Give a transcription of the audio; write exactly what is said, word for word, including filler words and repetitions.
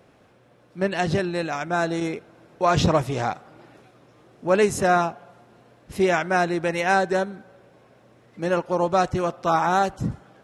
من أجل الأعمال وأشرفها، وليس في أعمال بني آدم من القربات والطاعات